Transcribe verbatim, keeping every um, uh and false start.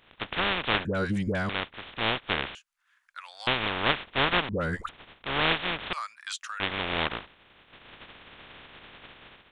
Driving down a small beach, and along the right part of the bank, the rising sun is treading the water.